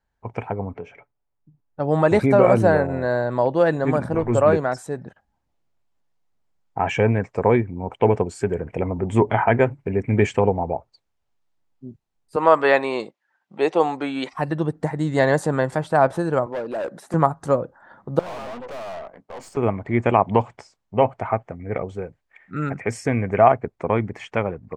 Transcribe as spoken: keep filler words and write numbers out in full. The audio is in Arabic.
اكتر حاجه منتشره. طب هما ليه وفي اختاروا بقى مثلا ال- آه، موضوع ان هم يخلوا البرو التراي مع سبليت، الصدر؟ عشان التراي مرتبطه بالصدر، انت لما بتزق حاجه الاتنين بيشتغلوا مع بعض. بس هما ب- يعني بقيتهم بيحددوا بالتحديد، يعني مثلا ما ينفعش تلعب صدر مع باي، لا صدر مع التراي، الظهر اه، مع لو انت الباي. انت اصلا لما تيجي تلعب ضغط ضغط حتى من غير اوزان، امم. هتحس ان دراعك التراي بتشتغل